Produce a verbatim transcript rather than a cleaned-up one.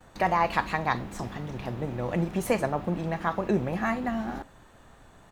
ก็ได้ค่ะทางกัน สองพันหนึ่ง แถมหนึ่งเนอะอันนี้พิเศษสำหรับคุณอิงนะคะคนอื่นไม่ให้นะ